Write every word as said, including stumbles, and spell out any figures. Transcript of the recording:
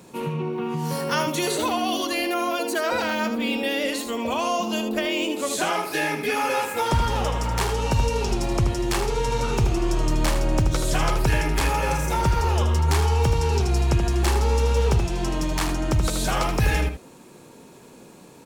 I'm just holding on to happiness from all the pain. Something beautiful.